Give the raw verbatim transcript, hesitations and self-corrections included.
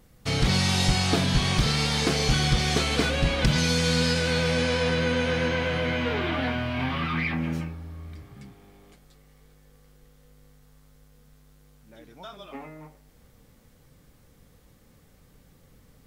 Intentándolo.